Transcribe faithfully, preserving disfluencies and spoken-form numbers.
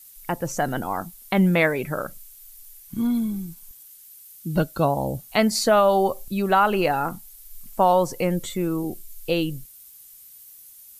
at the seminar and married her. Mm. The gall. And so Eulalia falls into a